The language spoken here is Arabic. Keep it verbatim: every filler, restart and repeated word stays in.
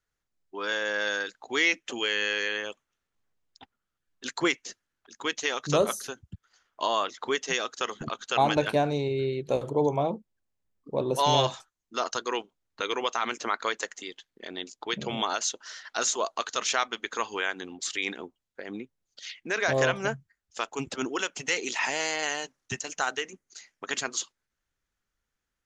والكويت والكويت الكويت هي اكتر بس اكتر اه الكويت هي اكتر اكتر عندك مدى. يعني تجربة معاهم ولا اه، سمعت؟ لا، تجربة تجربة اتعاملت مع كويتا كتير. يعني الكويت هم مم. أسوأ أسوأ أكتر شعب بيكرهوا يعني المصريين أوي. فاهمني؟ نرجع اه كلامنا. فاهم. فكنت من أولى ابتدائي لحد تالتة إعدادي ما كانش عندي صحاب.